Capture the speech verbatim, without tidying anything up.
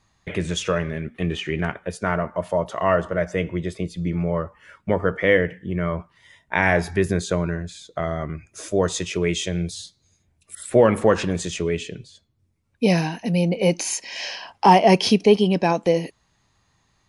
is destroying the industry. Not it's not a, a fault to ours, but I think we just need to be more more prepared, you know, as business owners um, for situations, for unfortunate situations. Yeah, I mean, it's I, I keep thinking about the